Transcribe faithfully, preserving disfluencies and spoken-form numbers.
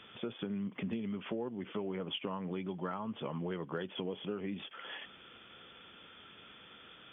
and continue to move forward. We feel we have a strong legal grounds. Um, we have a great solicitor. He's